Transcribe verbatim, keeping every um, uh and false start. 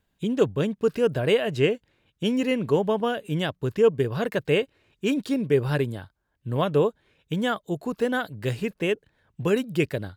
ᱤᱧ ᱫᱚ ᱵᱟᱹᱧ ᱯᱟᱹᱛᱭᱟᱹᱣ ᱫᱟᱲᱮᱭᱟᱜᱼᱟ ᱡᱮ ᱤᱧᱨᱮᱱ ᱜᱚᱼᱵᱟᱵᱟ ᱤᱧᱟᱹᱜ ᱯᱟᱹᱛᱭᱟᱹᱣ ᱵᱮᱣᱦᱟᱨ ᱠᱟᱛᱮ ᱤᱧ ᱠᱤᱱ ᱵᱮᱣᱦᱟᱨᱤᱧᱟ ᱾ ᱱᱚᱶᱟ ᱫᱚ ᱤᱧᱟᱹᱜ ᱩᱠᱩᱛᱮᱱᱟᱜ ᱜᱟᱹᱦᱤᱨ ᱛᱮᱫ ᱵᱟᱹᱲᱤᱡ ᱜᱮ ᱠᱟᱱᱟ ᱾